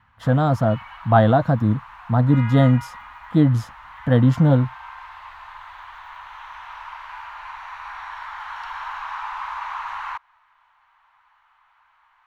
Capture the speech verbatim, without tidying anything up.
क्षणां आसात बायलां खातीर, मागीर जेंट्स, किड्स, ट्रेडिशनल.